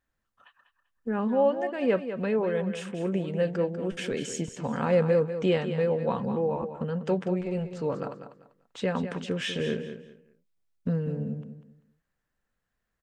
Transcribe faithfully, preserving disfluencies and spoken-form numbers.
然后那个也没有人处理那个污水系统，然后也没有电，没有网络，可能都不运作了。这样不就是，嗯，